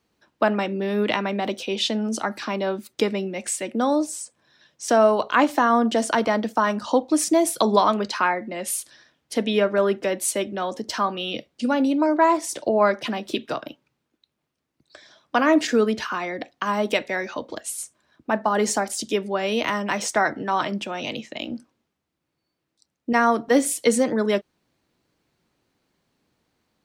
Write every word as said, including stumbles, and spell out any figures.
when my mood and my medications are kind of giving mixed signals. So I found just identifying hopelessness along with tiredness to be a really good signal to tell me, do I need more rest or can I keep going? When I'm truly tired, I get very hopeless. My body starts to give way and I start not enjoying anything. Now, this isn't really a